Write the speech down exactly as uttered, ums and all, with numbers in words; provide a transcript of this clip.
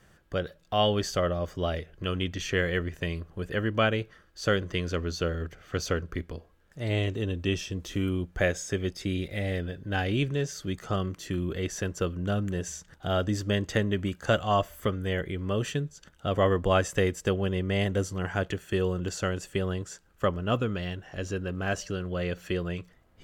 but always start off light. No need to share everything with everybody. Certain things are reserved for certain people. And in addition to passivity and naiveness, we come to a sense of numbness. Uh, these men tend to be cut off from their emotions. Uh, Robert Bly states that when a man doesn't learn how to feel and discerns feelings from another man, as in the masculine way of feeling,